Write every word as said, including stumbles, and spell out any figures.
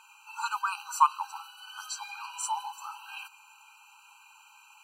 Head away in front of her. Let's hope we don't fall over.